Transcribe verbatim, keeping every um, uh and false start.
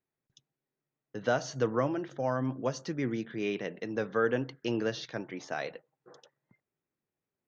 Thus the Roman Forum was to be recreated in the verdant English countryside.